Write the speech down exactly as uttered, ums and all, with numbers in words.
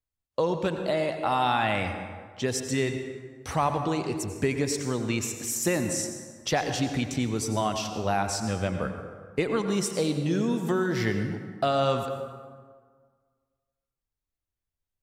OpenAI just did probably its biggest release since ChatGPT was launched last November. It released a new version of